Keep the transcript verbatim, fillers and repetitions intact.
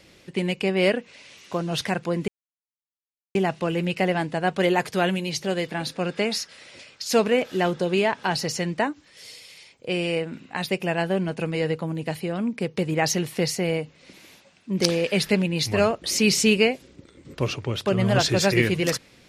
tiene que ver con Óscar Puente y la polémica levantada por el actual ministro de Transportes sobre la autovía A sesenta. Eh, has declarado en otro medio de comunicación que pedirás el cese de este ministro bueno, si sigue por supuesto, poniendo no, las sí, cosas sí. difíciles.